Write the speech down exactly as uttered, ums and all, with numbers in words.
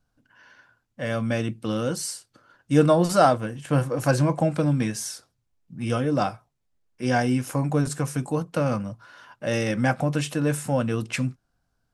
É o Meli Plus. E eu não usava. Tipo, eu fazia uma compra no mês. E olha lá. E aí foram coisas que eu fui cortando. É, minha conta de telefone, eu tinha um